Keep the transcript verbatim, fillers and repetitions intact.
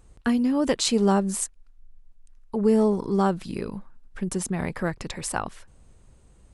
I know that she loves... will love you, Princess Mary corrected herself.